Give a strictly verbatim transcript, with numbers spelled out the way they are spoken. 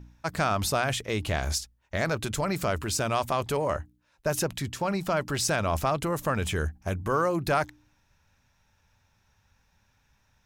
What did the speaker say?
dot com slash ACAST and up to twenty-five percent off outdoor. That's up to twenty-five percent off outdoor furniture at burrow dot com.